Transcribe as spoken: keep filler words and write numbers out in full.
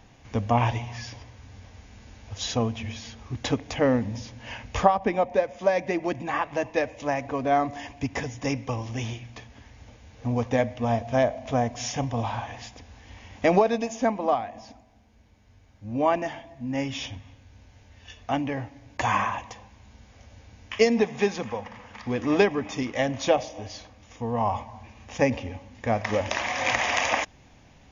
the bodies of soldiers who took turns propping up that flag. They would not let that flag go down because they believed in what that flag symbolized. And what did it symbolize? One nation under God, indivisible, with liberty and justice for all. Thank you. God bless.